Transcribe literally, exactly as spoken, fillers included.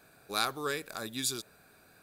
Elaborate. I use it